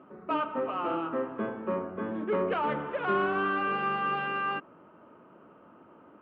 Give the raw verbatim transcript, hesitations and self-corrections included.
Papà! Cacca!